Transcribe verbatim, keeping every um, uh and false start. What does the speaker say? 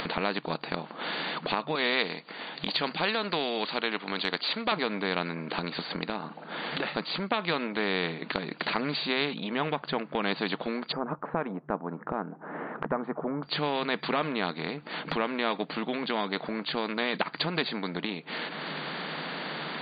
달라질 것 같아요. 과거에 이천팔 년도 사례를 보면 저희가 친박연대라는 당이 있었습니다. 네. 그러니까 친박연대, 그러니까 당시에 이명박 정권에서 이제 공천 학살이 있다 보니까 그 당시 공천에 불합리하게, 불합리하고 불공정하게 공천에 낙천되신 분들이